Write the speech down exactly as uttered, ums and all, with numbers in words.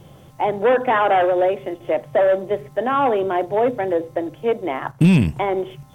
and work out our relationship. So in this finale, my boyfriend has been kidnapped, mm. and